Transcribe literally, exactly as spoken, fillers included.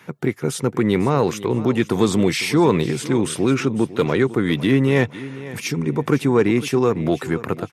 прекрасно понимал, что он будет возмущен, если услышит, будто мое поведение в чем-либо противоречило букве протокола.